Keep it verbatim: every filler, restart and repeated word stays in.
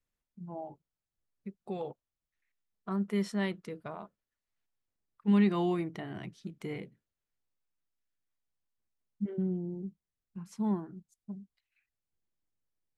もう結構安定しないっていうか、曇りが多いみたいなの聞いて。うん。あ、そうなんですか。